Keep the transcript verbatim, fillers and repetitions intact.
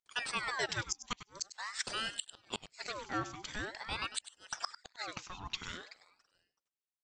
Aufenthalt